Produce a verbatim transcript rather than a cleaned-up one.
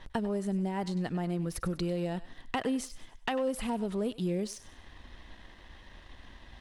I've always imagined that my name was Cordelia. At least, I always have of late years.